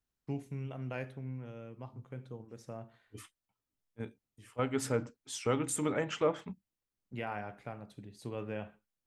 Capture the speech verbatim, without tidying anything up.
Stufenanleitung äh, machen könnte, um besser. Äh, Die Frage ist halt, strugglest du mit Einschlafen? Ja, ja, klar, natürlich. Sogar sehr.